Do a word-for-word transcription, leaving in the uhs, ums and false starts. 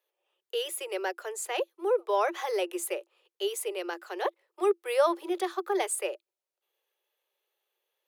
এই চিনেমাখন চাই মোৰ বৰ ভাল লাগিছে। এই চিনেমাখনত মোৰ প্ৰিয় অভিনেতাসকল আছে।